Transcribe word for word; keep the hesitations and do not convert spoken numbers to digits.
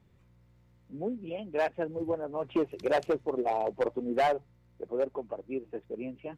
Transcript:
Muy bien, gracias, muy buenas noches. Gracias por la oportunidad de poder compartir esta experiencia.